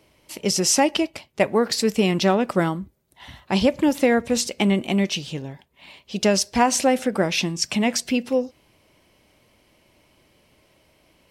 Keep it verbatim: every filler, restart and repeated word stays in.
is a psychic that works with the angelic realm, a hypnotherapist, and an energy healer. He does past life regressions, connects people